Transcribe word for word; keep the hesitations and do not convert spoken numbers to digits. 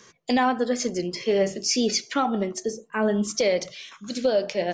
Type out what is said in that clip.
Another resident who has achieved prominence is Alan Stead, woodworker.